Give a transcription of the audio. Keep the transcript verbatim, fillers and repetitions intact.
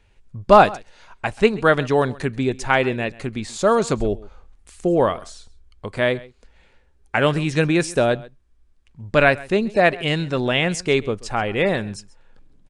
But I think Brevin Jordan could be a tight end that could be serviceable for us, okay? I don't think he's going to be a stud, but I think that in the landscape of tight ends,